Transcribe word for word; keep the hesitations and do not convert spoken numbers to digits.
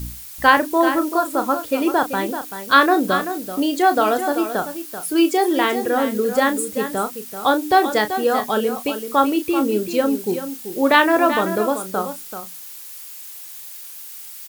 कार्पोव्‌ଙ୍କ ସହ ଖେଳିବା ପାଇଁ ଆନନ୍ଦ ନିଜ ଦଳ ସହିତ ସ୍ୱିଜରଲ୍ୟାଣ୍ଡର ଲୁଜାନ୍ ସ୍ଥିତ ଅନ୍ତର୍ଜାତୀୟ ଅଲିମ୍ପିକ୍ କମିଟି ମ୍ୟୁଜିୟମକୁ ଉଡ଼ାଣର ବନ୍ଦୋବସ୍ତ